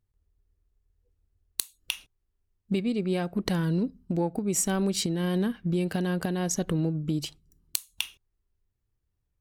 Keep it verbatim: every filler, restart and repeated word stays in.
bibiri byakutaano bw'okubisaamu kinaana byenkanankana asatu mu bbiri.